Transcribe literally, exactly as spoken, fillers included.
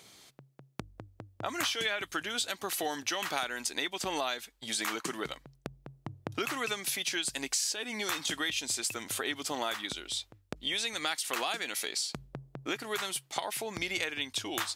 I'm going to show you how to produce and perform drum patterns in Ableton Live using Liquid Rhythm. Liquid Rhythm features an exciting new integration system for Ableton Live users. Using the Max for Live interface, Liquid Rhythm's powerful MIDI editing tools